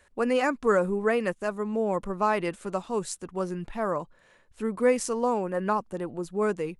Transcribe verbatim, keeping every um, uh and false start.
when the Emperor who reigneth evermore provided for the host that was in peril, through grace alone, and not that it was worthy,